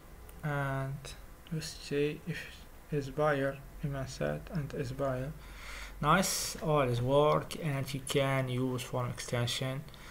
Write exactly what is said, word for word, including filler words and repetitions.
and let's see if Aspire image set and Aspire. Nice, all is work, and you can use form extension